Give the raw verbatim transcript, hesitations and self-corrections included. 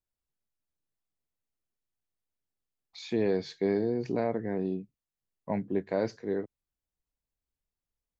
Sí, es que es larga y complicada de escribir.